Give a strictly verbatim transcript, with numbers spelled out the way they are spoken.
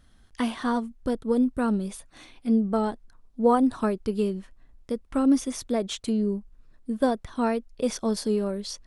I have but one promise, and but one heart to give. That promise is pledged to you. That heart is also yours.